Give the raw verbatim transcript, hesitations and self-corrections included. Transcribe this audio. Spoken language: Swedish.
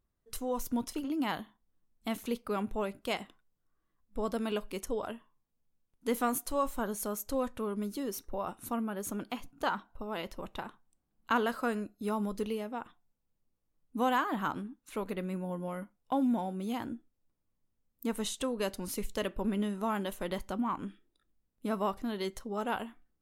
Två små tvillingar. En flicka och en pojke. Båda med lockigt hår. Det fanns två födelsedagstårtor med ljus på, formade som en etta på varje tårta. Alla sjöng Jag må du leva. Var är han? Frågade min mormor om och om igen. Jag förstod att hon syftade på min nuvarande för detta man. Jag vaknade i tårar.